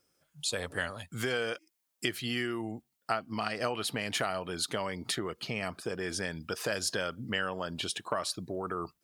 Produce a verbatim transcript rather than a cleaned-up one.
say, apparently. The if you, uh, my eldest man-child is going to a camp that is in Bethesda, Maryland, just across the border